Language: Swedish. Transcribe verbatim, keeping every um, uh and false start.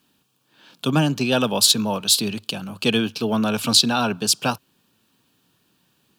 De är en del av oss i Malustyrkan och är utlånade från sina arbetsplatser